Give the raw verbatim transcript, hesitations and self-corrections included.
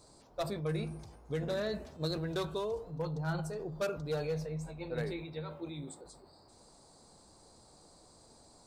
काफी बड़ी विंडो है, मगर विंडो को बहुत ध्यान से ऊपर दिया गया सही ताकि नीचे की जगह पूरी यूज कर सके।